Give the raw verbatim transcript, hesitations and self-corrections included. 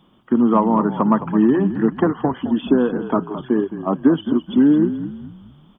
que nous avons récemment créé, lequel fonds fiduciaire est adossé à deux structures